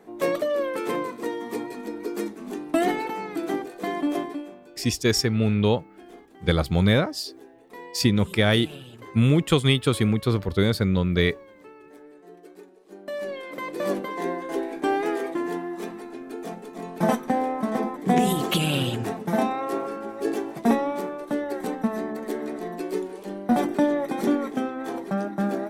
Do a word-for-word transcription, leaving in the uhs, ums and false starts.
Existe ese mundo de las monedas, sino que hay muchos nichos y muchas oportunidades en donde